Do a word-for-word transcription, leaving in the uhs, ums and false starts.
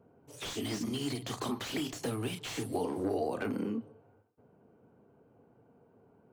is needed to complete the ritual, Warden.